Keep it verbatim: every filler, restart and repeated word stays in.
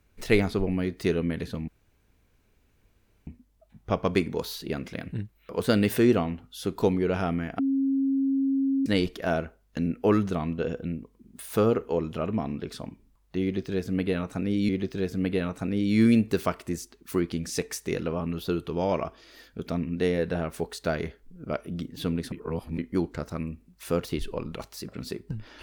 trean så var man ju till och med liksom pappa Big Boss egentligen. Mm. Och sen i fyran så kom ju det här med att Snake är en åldrande, en föråldrad man liksom. Det är ju lite det som är grejen att han är ju lite det som är grejen att han är ju inte faktiskt freaking sextio eller vad han nu ser ut att vara. Utan det är det här Fox Die som liksom gjort att han förtidsåldrats i princip. Mm.